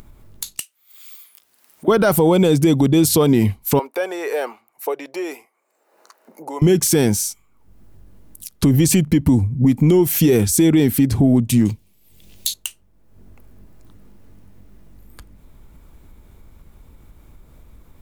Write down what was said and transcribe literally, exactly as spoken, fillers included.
Weather for Wednesday go dey sunny from ten a m for the day go make sense to visit people with no fear say rain fit hold you.